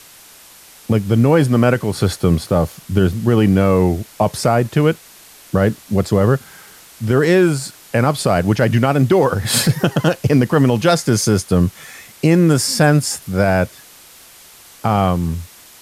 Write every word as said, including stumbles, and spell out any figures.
like the noise in the medical system stuff, there's really no upside to it, right, whatsoever. There is an upside, which I do not endorse, in the criminal justice system, in the sense that um,